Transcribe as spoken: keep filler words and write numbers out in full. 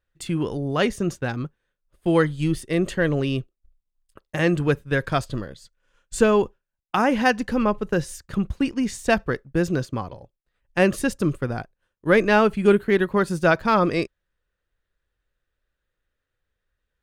to license them for use internally and with their customers. So I had to come up with a completely separate business model and system for that. Right now, if you go to creator courses dot com,